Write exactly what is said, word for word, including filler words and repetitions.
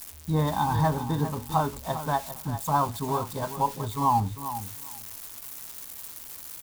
Yeah, I had a bit of a poke at that and failed to work out what was wrong.